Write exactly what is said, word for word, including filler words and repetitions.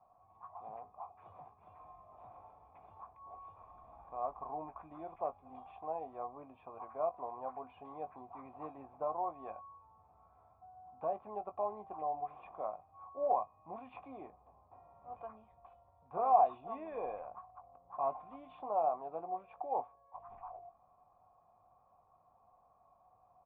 Так, room cleared, отлично. Я вылечил ребят, но у меня больше нет никаких зелий здоровья. Дайте мне дополнительного мужичка. О, мужички! Вот они. Да, е! Отлично, мне дали мужичков.